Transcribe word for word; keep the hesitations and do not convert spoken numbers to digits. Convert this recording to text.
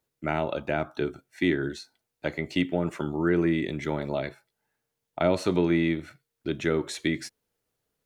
maladaptive fears that can keep one from really enjoying life. I also believe the joke speaks